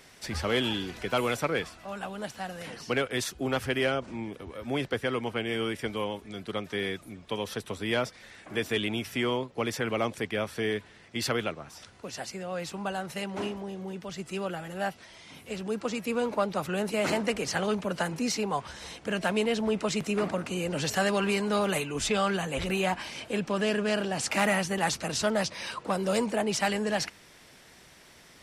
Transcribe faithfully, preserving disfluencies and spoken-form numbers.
Isabel, ¿qué tal? Buenas tardes. Hola, buenas tardes. Bueno, es una feria muy especial, lo hemos venido diciendo durante todos estos días, desde el inicio. ¿Cuál es el balance que hace Isabel Albás? Pues ha sido, es un balance muy, muy, muy positivo, la verdad. Es muy positivo en cuanto a afluencia de gente, que es algo importantísimo, pero también es muy positivo porque nos está devolviendo la ilusión, la alegría, el poder ver las caras de las personas cuando entran y salen de las